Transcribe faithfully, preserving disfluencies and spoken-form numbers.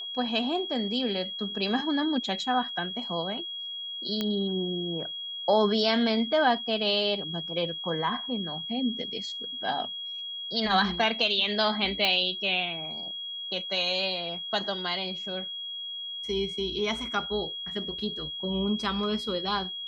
Pues es entendible, tu prima es una muchacha bastante joven y obviamente va a querer, va a querer colágeno, gente de su edad. Y no va a Ujú. estar queriendo gente ahí que, que te para tomar en short. Sí, sí, ella se escapó hace poquito con un chamo de su edad.